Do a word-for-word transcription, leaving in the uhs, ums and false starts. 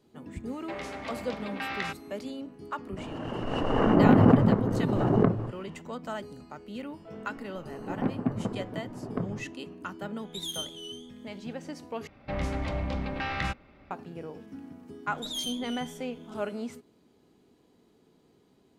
novou šňůru, ozdobnou stuhu z peřím a pružinu. Dále budete potřebovat ruličku od toaletního papíru, akrylové barvy, štětec, nůžky a tavnou pistoli. Nejdříve si splošíme papíru a ustříhneme si horní